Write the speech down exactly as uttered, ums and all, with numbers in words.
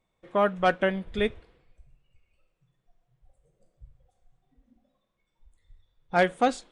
record button, click. I first